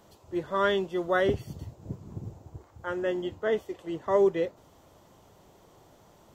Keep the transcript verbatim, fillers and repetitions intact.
behind your waist, and then you'd basically hold it